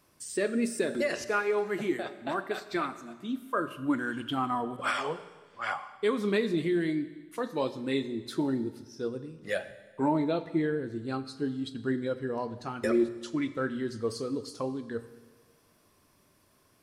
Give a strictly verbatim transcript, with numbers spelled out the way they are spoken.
seventy-seven. Yes. This guy over here, Marcus Johnson, the first winner of the John R. Wood Wow. Award. Wow. It was amazing hearing, first of all, it's amazing touring the facility. Yeah. Growing up here as a youngster, you used to bring me up here all the time. Yep. twenty, thirty years ago, so it looks totally different.